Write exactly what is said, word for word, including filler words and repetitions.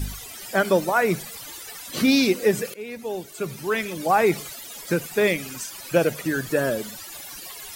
and the life. He is able to bring life to things that appear dead.